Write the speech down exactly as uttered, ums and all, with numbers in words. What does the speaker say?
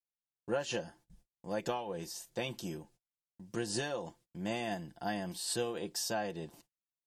Russia, like always, thank you. Brazil, man, I am so excited.